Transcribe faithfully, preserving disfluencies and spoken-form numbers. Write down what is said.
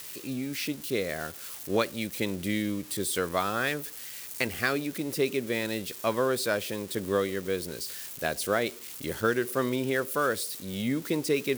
You should care what you can do to survive and how you can take advantage of a recession to grow your business. That's right. You heard it from me here first. You can take advantage